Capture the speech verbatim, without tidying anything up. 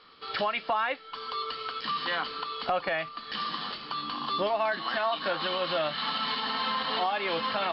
twenty-five? Yeah. Okay. A little hard to tell because it was a audio was kind of